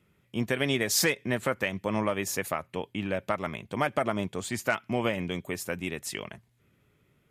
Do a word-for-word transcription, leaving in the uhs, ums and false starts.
intervenire se nel frattempo non lo avesse fatto il Parlamento. Ma il Parlamento si sta muovendo in questa direzione.